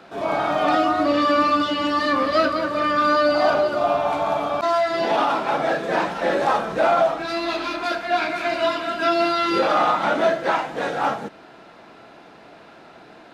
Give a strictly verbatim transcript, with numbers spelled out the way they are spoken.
يا حمد تحت الأقدام.